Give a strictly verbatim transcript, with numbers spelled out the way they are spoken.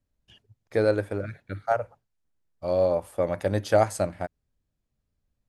كده اللي في الاخر حرق. اه، فما كانتش احسن حاجه.